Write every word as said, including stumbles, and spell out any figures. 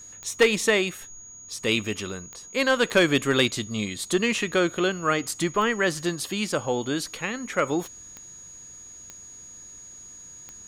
Stay safe, stay vigilant. In other COVID-related news, Danusha Gokulan writes, Dubai residence visa holders can travel